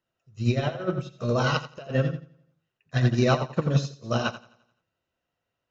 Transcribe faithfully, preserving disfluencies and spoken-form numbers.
The Arabs laughed at him, and the alchemists laughed.